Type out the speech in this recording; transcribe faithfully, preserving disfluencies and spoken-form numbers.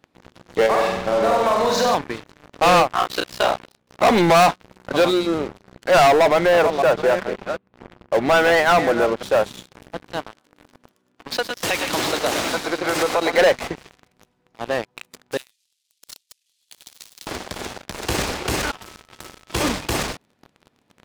لا ما مو زومبي. اه ست ساعات. اما اجل يا الله ما معي رشاش يا اخي. او ما معي عام ولا رشاش. حتى انا. مسدس حق خمسة آلاف. انت قلت لي بطلق عليك. عليك.